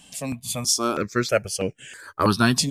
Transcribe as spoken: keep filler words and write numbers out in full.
from since the first episode. I was nineteen